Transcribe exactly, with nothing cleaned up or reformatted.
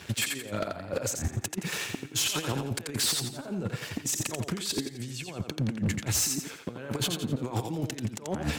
habitué à, à s'arrêter. Le soir, il remontait avec son âne, et c'était en plus une vision un peu du, du passé. On a l'impression d'avoir remonté le temps,